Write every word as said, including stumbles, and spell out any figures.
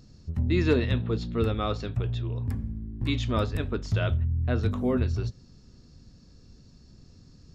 These are the inputs for the mouse input tool. Each mouse input step has a coordinate system